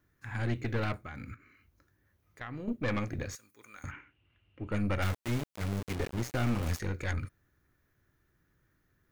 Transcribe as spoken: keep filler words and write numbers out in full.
Hari kedelapan. Kamu memang tidak sempurna, bukan berarti kamu tidak bisa menghasilkan